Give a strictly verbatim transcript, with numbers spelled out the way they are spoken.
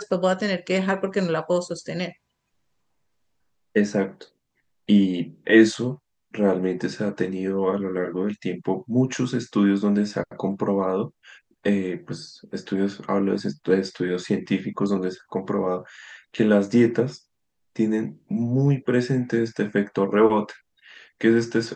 después voy a tener que dejar porque no la puedo sostener. Exacto. Y eso realmente se ha tenido a lo largo del tiempo muchos estudios donde se ha comprobado, eh, pues estudios, hablo de estu- de estudios científicos donde se ha comprobado que las dietas tienen muy presente este efecto rebote. ¿Qué es este